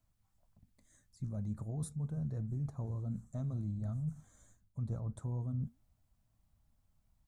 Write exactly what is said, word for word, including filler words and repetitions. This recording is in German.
Sie war die Großmutter der Bildhauerin Emily Young und der Autorin